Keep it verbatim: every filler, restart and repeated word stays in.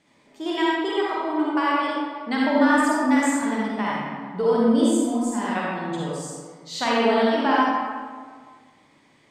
Kilang pinakaunang pari na pumasok na sa kalangitan, doon mismo sa harap ng Diyos. Siya'y walang iba